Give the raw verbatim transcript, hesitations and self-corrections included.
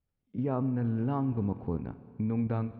ꯌꯥꯝꯅ ꯂꯥꯡꯕ ꯃꯈꯣꯜꯅ ꯅꯨꯡꯗꯥꯡ